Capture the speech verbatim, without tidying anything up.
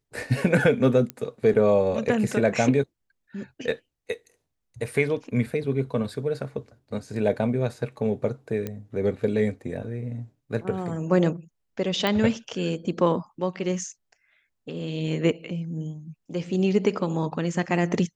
No, no tanto, pero No es que si tanto. la cambio, eh, eh, eh, Facebook, mi Facebook es conocido por esa foto. Entonces, si la cambio va a ser como parte de, de perder la identidad de- del Ah, perfil. bueno, pero ya no es que tipo vos querés eh, de- em, definirte como con esa cara triste.